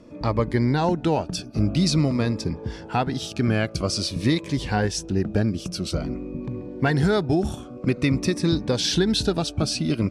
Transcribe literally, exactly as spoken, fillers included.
Aber genau dort, in diesen Momenten, habe ich gemerkt, was es wirklich heißt, lebendig zu sein. Mein Hörbuch mit dem Titel »Das Schlimmste, was passieren